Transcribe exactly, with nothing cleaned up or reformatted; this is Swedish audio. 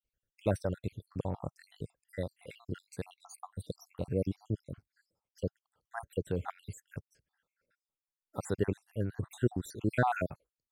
läsarna är inte bra att det är realismen. Så att det är faktiskt att alltså det är en otroslära